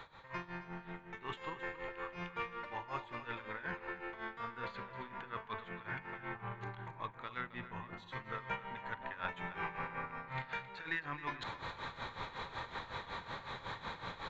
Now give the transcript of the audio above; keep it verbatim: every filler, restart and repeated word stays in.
दोस्तों बहुत सुंदर लग रहा है, अंदर से पूरी तरह पक चुका है और कलर भी बहुत सुंदर निखर के आ चुका है। चलिए हम लोग